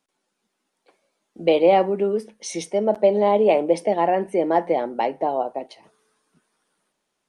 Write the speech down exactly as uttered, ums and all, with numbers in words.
Bere aburuz, sistema penalari hainbeste garrantzia ematean baitago akatsa.